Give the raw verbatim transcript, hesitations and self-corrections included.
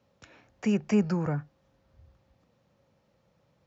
ты ты дура